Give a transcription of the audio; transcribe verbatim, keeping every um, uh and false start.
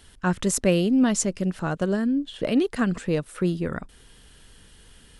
After Spain, my second fatherland, any country of free Europe.